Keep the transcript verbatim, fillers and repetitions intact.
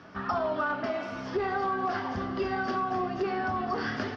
Oh, I miss you, you, you.